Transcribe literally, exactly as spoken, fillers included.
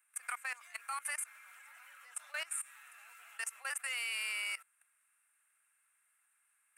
el trofeo. Entonces, después, después de...